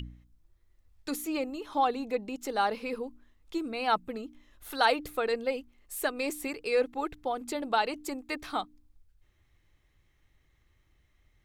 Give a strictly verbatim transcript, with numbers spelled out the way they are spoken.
ਤੁਸੀਂ ਇੰਨੀ ਹੌਲੀ ਗੱਡੀ ਚੱਲਾ ਰਹੇ ਹੋ ਕੀ ਮੈਂ ਆਪਣੀ ਫ਼ਲਾਈਟ ਫੜਨ ਲਈ ਸਮੇਂ ਸਿਰ ਏਅਰਪੋਰਟ ਪਹੁੰਚਣ ਬਾਰੇ ਚਿੰਤਤ ਹਾਂ।